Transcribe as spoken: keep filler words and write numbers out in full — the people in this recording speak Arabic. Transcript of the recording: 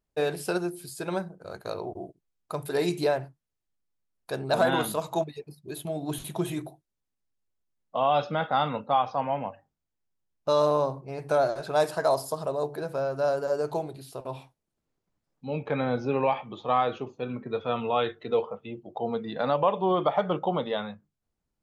آه، لسه نازل في السينما، آه، كان كان في العيد يعني. كان حلو تمام. الصراحه، كوميدي، اسمه اسمه سيكو سيكو. اه، سمعت عنه بتاع عصام عمر. اه يعني انت عشان عايز حاجه على السهره بقى وكده، فده ده ده كوميدي الصراحه. ممكن انزله لوحده بصراحه، عايز اشوف فيلم كده فاهم لايت كده وخفيف وكوميدي، انا برضو بحب الكوميدي يعني.